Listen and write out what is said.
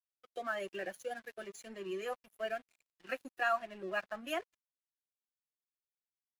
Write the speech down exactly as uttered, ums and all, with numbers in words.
toma de declaraciones, recolección de videos que fueron registrados en el lugar también.